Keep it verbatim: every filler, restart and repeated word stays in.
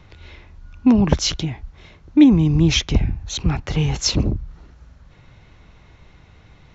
Мультики мимимишки смотреть.